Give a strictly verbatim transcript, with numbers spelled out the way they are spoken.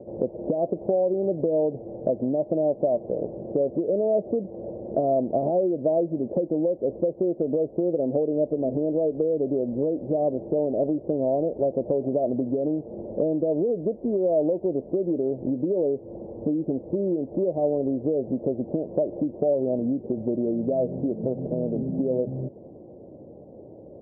It's got the quality in the build like nothing else out there. So if you're interested, um, I highly advise you to take a look, especially with the brochure that I'm holding up in my hand right there. They do a great job of showing everything on it, like I told you about in the beginning. And uh, really get to your uh, local distributor, your dealer, so you can see and feel how one of these is, because you can't quite see quality on a YouTube video. You guys see it firsthand and feel it.